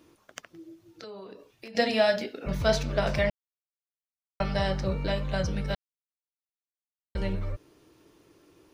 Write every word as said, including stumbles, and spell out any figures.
तो इधर ही आज फर्स्ट ब्लॉक है है तो लाइक लाजमी कर देना।